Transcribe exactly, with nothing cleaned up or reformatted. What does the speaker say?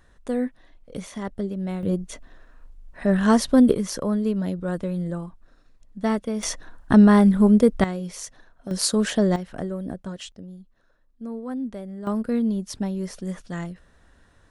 Her is happily married. Her husband is only my brother-in-law. That is, a man whom the ties of social life alone attach to me. No one then longer needs my useless life.